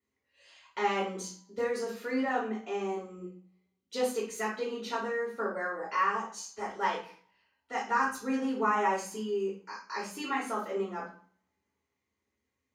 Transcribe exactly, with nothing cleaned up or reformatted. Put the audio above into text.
And there's a freedom in just accepting each other for where we're at, that like, that that's really why I see, I see myself ending up